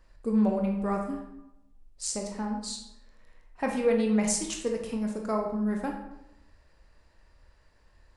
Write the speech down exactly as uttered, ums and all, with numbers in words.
"Good morning, brother," said Hans. "Have you any message for the King of the Golden River?"